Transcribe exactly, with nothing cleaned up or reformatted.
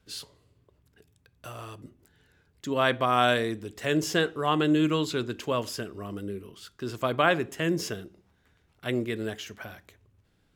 Um, do I buy the ten cent ramen noodles or the twelve cent ramen noodles? Because if I buy the ten cent, I can get an extra pack.